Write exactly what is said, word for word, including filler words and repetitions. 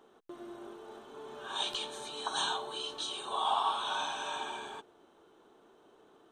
I can feel how weak you are.